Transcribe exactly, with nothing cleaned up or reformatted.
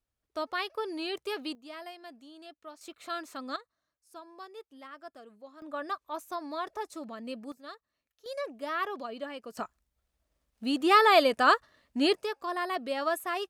तपाईँको नृत्य विद्यालयमा दिइने प्रशिक्षणसँग सम्बन्धित लागतहरू वहन गर्न असमर्थ छु भन्ने बुझ्न किन गाह्रो भइरहेको छ? विद्यालयले त नृत्य कलालाई व्यावसायिक